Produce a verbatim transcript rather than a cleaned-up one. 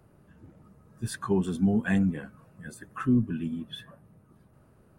This causes more anger, as the crew believes.